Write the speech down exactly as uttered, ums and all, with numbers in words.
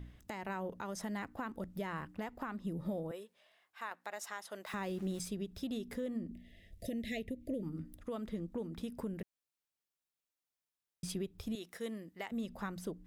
แต่เราเอาชนะความอดอยากและความหิวโหยหากประชาชนไทยมีชีวิตที่ดีขึ้นคนไทยทุกกลุ่มรวมถึงกลุ่มที่คุณมีชีวิตที่ดีขึ้นและมีความสุข